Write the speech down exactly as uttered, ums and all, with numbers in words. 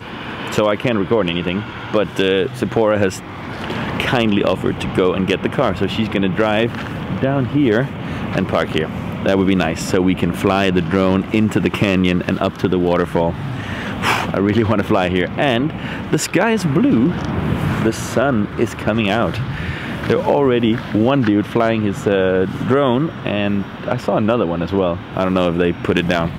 so I can't record anything. But uh, Zipporah has kindly offered to go and get the car, so she's gonna drive down here and park here. That would be nice, so we can fly the drone into the canyon and up to the waterfall. I really want to fly here, and the sky is blue. The sun is coming out. There's already one dude flying his uh, drone, and I saw another one as well. I don't know if they put it down.